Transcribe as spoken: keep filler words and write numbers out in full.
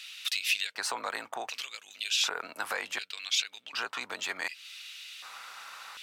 w tej chwili, jakie są na rynku. Ta droga również wejdzie do naszego budżetu i będziemy